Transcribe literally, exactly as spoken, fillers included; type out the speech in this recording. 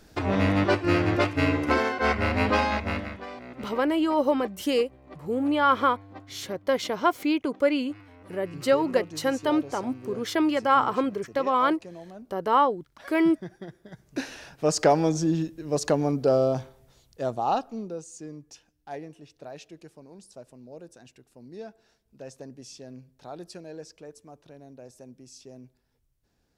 भवनयोः मध्ये भूम्याः शतशः फीट् उपरि रज्जौ गच्छन्तं तं पुरुषं यदा अहं दृष्टवान् तदा उत्कण्ठ Was kann man sich, was kann man da erwarten? Das sind eigentlich drei Stücke von uns, zwei von Moritz, ein Stück von mir. Da ist ein bisschen traditionelles Klezmer drinnen, da ist ein bisschen